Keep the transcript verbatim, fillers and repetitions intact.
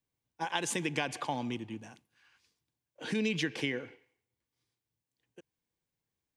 I, I just think that God's calling me to do that. Who needs your care?